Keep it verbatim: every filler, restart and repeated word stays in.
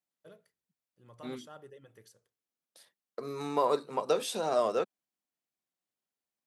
بالك المطاعم مم. الشعبي دايما تكسب. ما قل- ما اقدرش ما اقدرش